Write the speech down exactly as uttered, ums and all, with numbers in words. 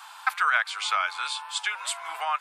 After exercises, students move on